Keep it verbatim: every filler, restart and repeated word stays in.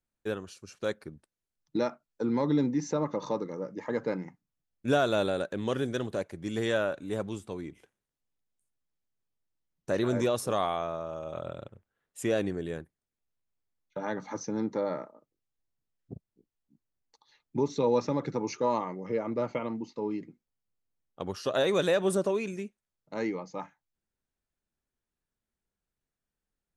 كده انا مش مش متاكد. لا، الماجلين دي السمكة الخضراء، لا دي حاجة تانية. لا لا لا لا، المارلين دي انا متاكد، دي اللي هي ليها بوز طويل. مش تقريبا دي عارف اسرع بصراحة. آه، سي انيمال يعني. مش عارف، حاسس ان انت. بص، هو سمكة ابو شراع وهي عندها فعلا بوس طويل. ابو الشر، ايوه اللي هي بوزها طويل دي. ايوه صح.